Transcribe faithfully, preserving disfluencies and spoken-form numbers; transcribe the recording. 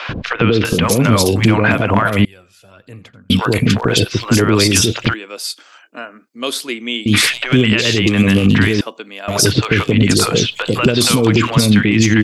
For those that don't know, we don't have an army of uh, interns working for us. It's literally just the three of us. Um, mostly me doing the editing, and then Dre's helping me out with the social media posts. But let us know which ones are easier